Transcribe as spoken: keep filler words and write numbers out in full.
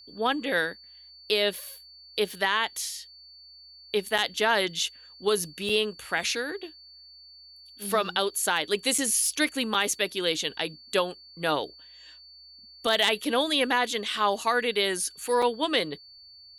wonder if if that if that judge was being pressured mm-hmm. from outside. Like, this is strictly my speculation. I don't know. But I can only imagine how hard it is for a woman